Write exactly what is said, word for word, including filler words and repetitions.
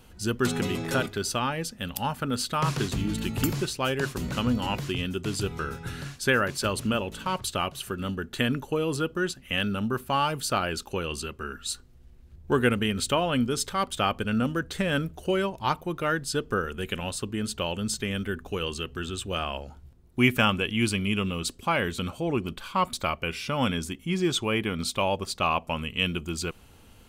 Zippers can be cut to size, and often a stop is used to keep the slider from coming off the end of the zipper. Sayrite sells metal top stops for number ten coil zippers and number five size coil zippers. We're going to be installing this top stop in a number ten coil AquaGuard zipper. They can also be installed in standard coil zippers as well. We found that using needle nose pliers and holding the top stop as shown is the easiest way to install the stop on the end of the zipper.